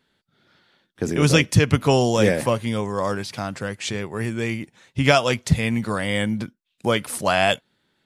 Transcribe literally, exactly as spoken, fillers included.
Because it, it was like, like typical like yeah. fucking over artist contract shit where he they he got like ten grand like flat